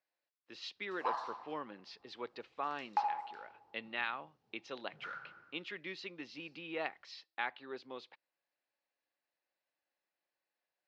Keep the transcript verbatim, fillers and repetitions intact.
The spirit of performance is what defines Acura, and now it's electric. Introducing the Z D X, Acura's most